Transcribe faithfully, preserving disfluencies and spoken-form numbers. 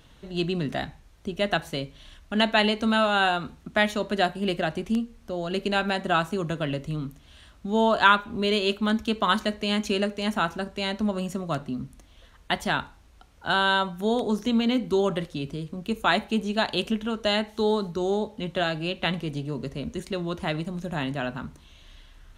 ये भी मिलता है, ठीक है, तब से। वरना पहले तो मैं पेट शॉप पे जाके ही लेकर आती थी, तो लेकिन अब मैं दराज से ऑर्डर कर लेती हूँ। वो आप मेरे एक मंथ के पाँच लगते हैं, छः लगते हैं, सात लगते हैं, तो मैं वहीं से मंगवाती हूँ। अच्छा, आ, वो उस दिन मैंने दो ऑर्डर किए थे, क्योंकि फाइव के जी का एक लीटर होता है, तो दो लीटर आगे टेन के जी के हो गए थे, तो इसलिए बहुत हैवी था, मुझसे उठाया नहीं जा रहा था।